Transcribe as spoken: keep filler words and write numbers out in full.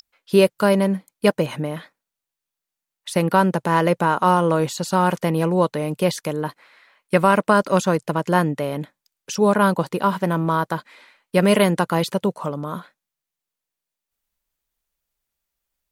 hiekkainen ja pehmeä. Sen kantapää lepää aalloissa saarten ja luotojen keskellä, ja varpaat osoittavat länteen, suoraan kohti Ahvenanmaata ja meren takaista Tukholmaa.